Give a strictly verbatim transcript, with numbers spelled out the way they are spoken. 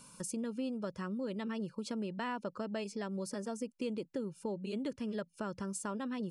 Synovin vào tháng mười năm hai nghìn không trăm mười ba và Coinbase là một sàn giao dịch tiền điện tử phổ biến được thành lập vào tháng sáu năm hai nghìn